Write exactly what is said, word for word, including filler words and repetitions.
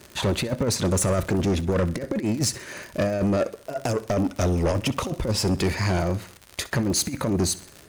chairperson of the South African Jewish Board of Deputies, um, a, a, a logical person to have to come and speak on this